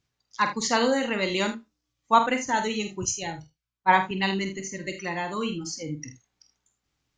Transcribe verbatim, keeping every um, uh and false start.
acusado de rebelión, fue apresado y enjuiciado, para finalmente ser declarado inocente.